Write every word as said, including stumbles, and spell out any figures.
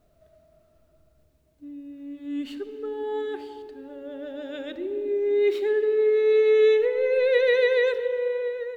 Ich möchte dich lieben.